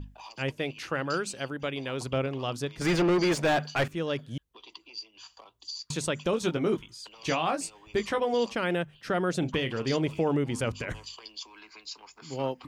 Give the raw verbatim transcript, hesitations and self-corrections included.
I think Tremors, everybody knows about it and loves it, because these are movies that I feel like you, it's just like, those are the movies. Jaws, Big Trouble in Little China, Tremors, and Big are the only four movies out there. Well,